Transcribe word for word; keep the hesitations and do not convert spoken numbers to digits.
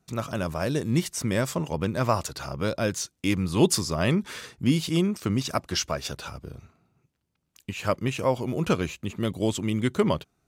nach einer Weile nichts mehr von Robin erwartet habe, als eben so zu sein, wie ich ihn für mich abgespeichert habe. Ich habe mich auch im Unterricht nicht mehr groß um ihn gekümmert.